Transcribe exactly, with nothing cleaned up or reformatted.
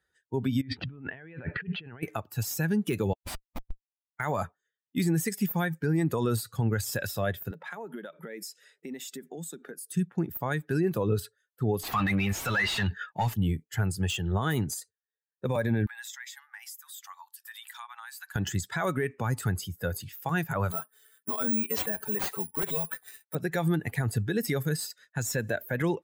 will be used to build an area that could generate up to seven gigawatts of power. Using the sixty-five billion dollars Congress set aside for the power grid upgrades, the initiative also puts two point five billion dollars towards funding the installation of new transmission lines. The Biden administration may still struggle to decarbonize the country's power grid by twenty thirty-five, however. Not only is there political gridlock, but the Government Accountability Office has said that federal